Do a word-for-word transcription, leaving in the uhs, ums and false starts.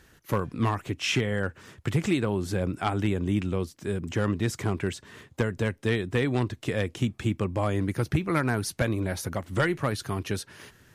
for market share, particularly those um, Aldi and Lidl, those um, German discounters. They're, they're, they they want to uh, keep people buying because people are now spending less. They got very price conscious.